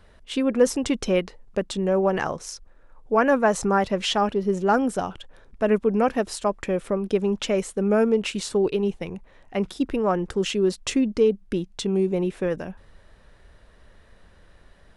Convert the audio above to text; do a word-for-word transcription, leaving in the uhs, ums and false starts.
She would listen to Ted, but to no one else. One of us might have shouted his lungs out, but it would not have stopped her from giving chase the moment she saw anything, and keeping on till she was too dead beat to move any further.